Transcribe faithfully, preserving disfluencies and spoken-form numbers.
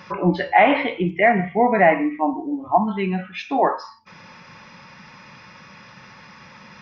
wordt onze eigen interne voorbereiding van de onderhandelingen verstoord.